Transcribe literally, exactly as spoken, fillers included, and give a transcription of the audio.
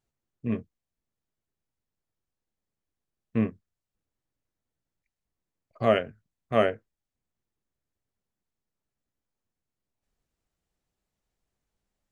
うん。うん。はい。はい。